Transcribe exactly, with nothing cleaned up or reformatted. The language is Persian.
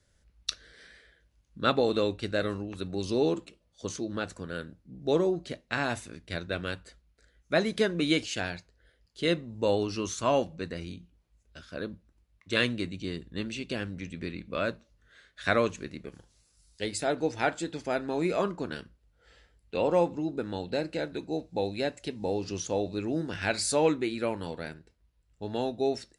مبادا که در آن روز بزرگ خصومت کنند. برو که عفو کردمت، ولیکن به یک شرط که باج و صاف بدهی. آخر جنگ دیگه، نمیشه که همجوری بری، باید خراج بدی به ما. قیصر گفت هرچه تو فرمایی آن کنم. داراب رو به مادر کرد و گفت باید که باج و صاف روم هر سال به ایران آرند. هما گفت